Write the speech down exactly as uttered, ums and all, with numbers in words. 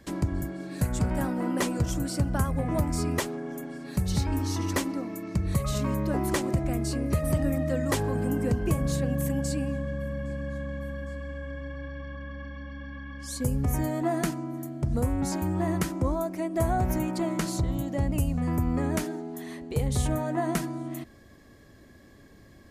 就当我没有出现，把我忘记，只是一时冲动，是一段错误的感情，三个人的路口永远变成曾经。醒死了，梦醒了，我看到最真实的你们了，别说了。